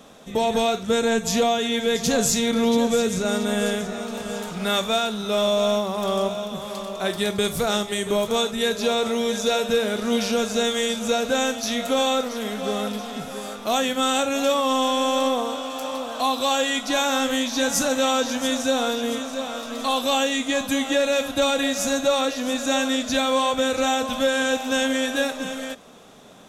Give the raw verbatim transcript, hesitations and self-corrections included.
بابات بره جایی به کسی رو بزنه، نه والله اگه بفهمی بابات یه جا رو زده، روشو زمین زدن چی کار میکنی؟ آی مردم، آقایی که همیشه صداش میزنی، آقایی که تو گرفتاری صداش میزنی جواب رد بهت نمیده.